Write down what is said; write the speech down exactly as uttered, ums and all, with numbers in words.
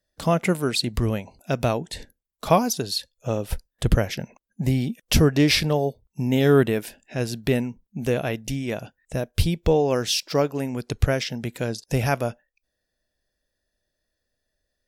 controversy brewing about causes of depression. The traditional narrative has been the idea that people are struggling with depression because they have a